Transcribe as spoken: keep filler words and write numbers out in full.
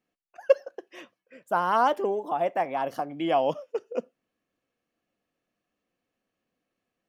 สาธุขอให้แต่งงานครั้งเดียว